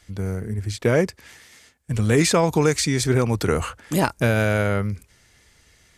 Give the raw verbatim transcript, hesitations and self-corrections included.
de universiteit. En de leeszaalcollectie is weer helemaal terug. Ja. Uh,